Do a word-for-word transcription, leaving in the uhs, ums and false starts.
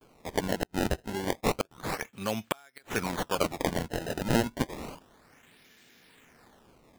non paga se non sto